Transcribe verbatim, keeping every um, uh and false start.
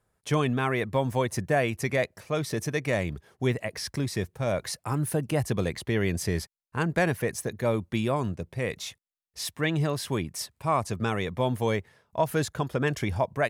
Join Marriott Bonvoy today to get closer to the game with exclusive perks, unforgettable experiences, and benefits that go beyond the pitch. Spring Hill Suites, part of Marriott Bonvoy, offers complimentary hot breakfast